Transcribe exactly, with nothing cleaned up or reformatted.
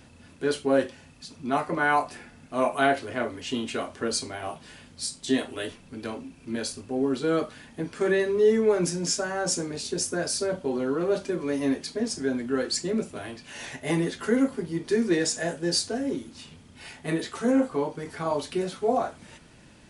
Best way is knock them out. Oh, actually have a machine shop press them out gently, but don't mess the bores up, and put in new ones and size them. It's just that simple. They're relatively inexpensive in the great scheme of things, and it's critical you do this at this stage. And it's critical because guess what?